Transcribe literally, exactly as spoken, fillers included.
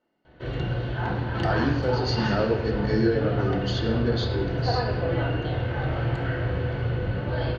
Ahí fue asesinado en medio de la Revolución de Asturias.